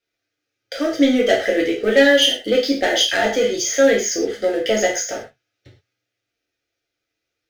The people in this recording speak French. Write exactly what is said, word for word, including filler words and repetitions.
trente minutes après le décollage, l'équipage a atterri sain et sauf dans le Kazakhstan.